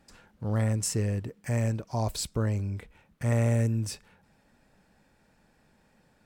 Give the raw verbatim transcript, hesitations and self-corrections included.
Rancid and Offspring and